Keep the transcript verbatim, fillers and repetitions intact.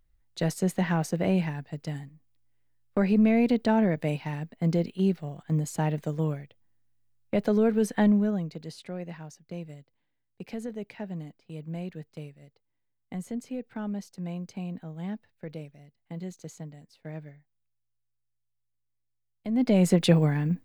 just as the house of Ahab had done. For he married a daughter of Ahab and did evil in the sight of the Lord. Yet the Lord was unwilling to destroy the house of David, because of the covenant he had made with David, and since he had promised to maintain a lamp for David and his descendants forever. In the days of Jehoram,